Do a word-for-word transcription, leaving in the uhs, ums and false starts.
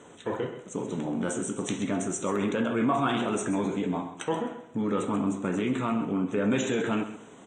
Okay. So zum Das ist im Prinzip die ganze Story hinterher. Aber wir machen eigentlich alles genauso wie immer. Okay. Nur, dass man uns bei sehen kann. Und wer möchte, kann